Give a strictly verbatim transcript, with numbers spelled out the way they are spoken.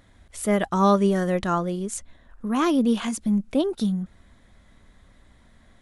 said all the other dollies. "Raggedy has been thinking."